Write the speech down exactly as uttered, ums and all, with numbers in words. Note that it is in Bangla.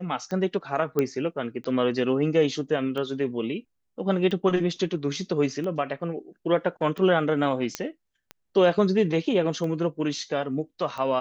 মাঝখান দিয়ে একটু খারাপ হয়েছিল, কারণ কি তোমার ওই যে রোহিঙ্গা ইস্যুতে আমরা যদি বলি, ওখানে কি একটু পরিবেশটা একটু দূষিত হয়েছিল, বাট এখন পুরো একটা কন্ট্রোলের আন্ডার নেওয়া হয়েছে। তো এখন যদি দেখি, এখন সমুদ্র পরিষ্কার, মুক্ত হাওয়া,